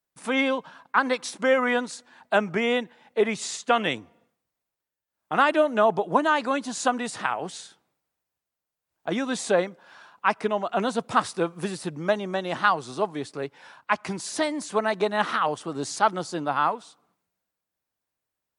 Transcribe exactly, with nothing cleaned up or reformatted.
feel and experience and being, it is stunning. And I don't know, but when I go into somebody's house, are you the same? I can, and as a pastor, visited many, many houses, obviously, I can sense when I get in a house where there's sadness in the house.